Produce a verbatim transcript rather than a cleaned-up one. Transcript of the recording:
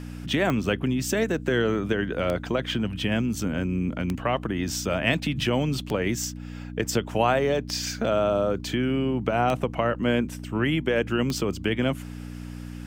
Gems, like when you say that they're they're a collection of gems and and properties. Uh, Auntie Jones Place, it's a quiet uh, two bath apartment, three bedrooms, so it's big enough